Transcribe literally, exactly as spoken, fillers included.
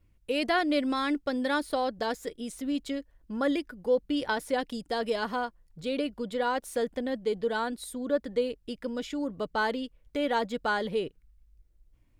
एह्‌दा निर्माण पंदरां सौ दस ईस्वी च मलिक गोपी आसेआ कीता गेआ हा, जेह्‌ड़े गुजरात सल्तनत दे दुरान सूरत दे इक मश्हूर बपारी ते राज्यपाल हे।